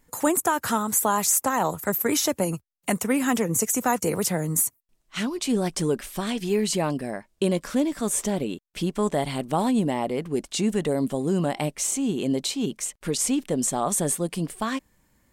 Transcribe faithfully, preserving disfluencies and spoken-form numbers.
Quince.com slash style for free shipping and three sixty-five day returns. How would you like to look five years younger? In a clinical study, people that had volume added with Juvederm Voluma X C in the cheeks perceived themselves as looking five...